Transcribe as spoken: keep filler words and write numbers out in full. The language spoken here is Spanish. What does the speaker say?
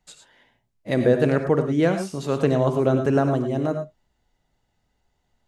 En vez de tener por días, nosotros teníamos durante la mañana